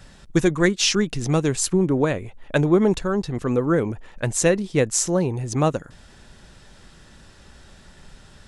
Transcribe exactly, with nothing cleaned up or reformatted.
With a great shriek his mother swooned away, and the women turned him from the room, and said he had slain his mother.